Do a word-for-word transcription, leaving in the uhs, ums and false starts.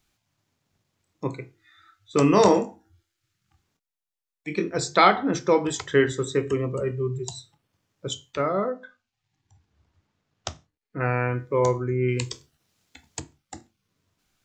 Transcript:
Okay, so now we can start and stop this thread. So say for example I do this start and probably